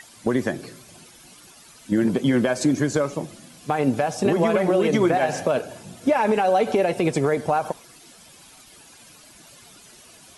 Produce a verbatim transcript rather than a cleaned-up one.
What do you think? You you investing in Truth Social? By investing in it, well, I don't really invest, invest, but yeah, I mean, I like it. I think it's a great platform.